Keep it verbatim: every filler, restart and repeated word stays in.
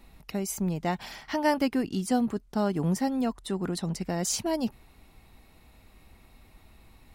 켜 있습니다. 한강대교 이전부터 용산역 쪽으로 정체가 심하니까